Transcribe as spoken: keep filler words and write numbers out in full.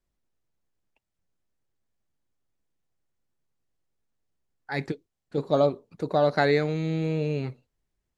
Aí tu, tu, colo, tu colocaria um.